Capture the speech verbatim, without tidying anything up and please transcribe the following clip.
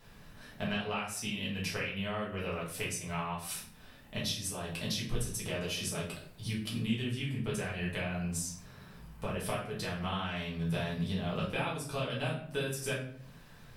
And that last scene in the train yard where they're like facing off, and she's like, and she puts it together. She's like, you can, neither of you can put down your guns, but if I put down mine, then, you know, like that was clever. And that, that's exactly,